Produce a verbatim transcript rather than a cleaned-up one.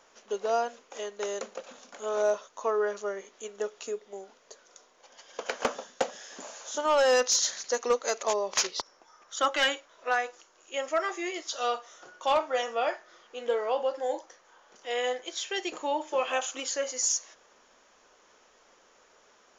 the gun, and then uh, Core Reverie in the cube mode. So now let's take a look at all of this. So okay, like in front of you, it's a Core Reverie in the robot mode, and it's pretty cool for have this size.